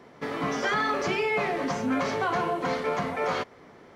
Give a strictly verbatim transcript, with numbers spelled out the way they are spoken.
Some tears must fall.